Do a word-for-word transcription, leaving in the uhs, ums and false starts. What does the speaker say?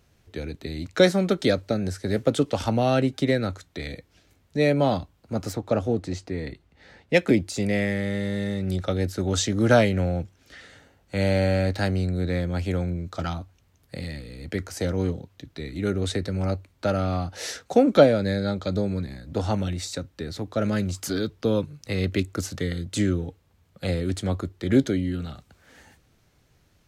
って言われて、一回その時やったんですけど、やっぱちょっとハマりきれなくて、でまあまたそこから放置して、約いちねんにかげつ越しぐらいの、えー、タイミングでマヒロンから、えー、エペックスやろうよって言っていろいろ教えてもらったら、今回はねなんかどうもねドハマりしちゃって、そこから毎日ずっと、えー、エペックスで銃を、えー、撃ちまくってるというような